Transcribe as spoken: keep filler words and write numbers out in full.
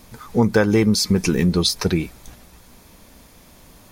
Und der Lebensmittelindustrie.